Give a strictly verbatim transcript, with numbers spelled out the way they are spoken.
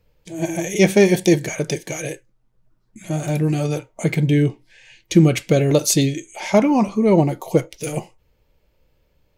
Uh, if if they've got it, they've got it. Uh, I don't know that I can do too much better. Let's see. How do I, who do I want to equip though?